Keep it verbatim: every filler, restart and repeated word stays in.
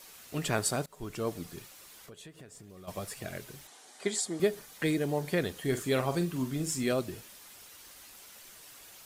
اون چند ساعت کجا بوده؟ با چه کسی ملاقات کرده؟ کریس میگه غیر ممکنه، توی فیرهاون دوربین زیاده.